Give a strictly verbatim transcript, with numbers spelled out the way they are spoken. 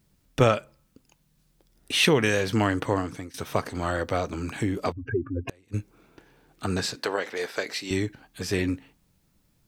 But surely there's more important things to fucking worry about than who other people are dating, unless it directly affects you, as in